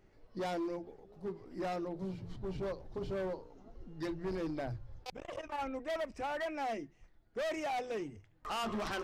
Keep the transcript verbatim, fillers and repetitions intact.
yaanu yaanu ku soo galbinaynaa bixi baanu galab taaganahay goor yaalay aad waxaan